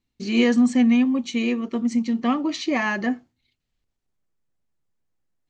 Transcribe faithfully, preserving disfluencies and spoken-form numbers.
Dias, não sei nem o motivo, estou me sentindo tão angustiada.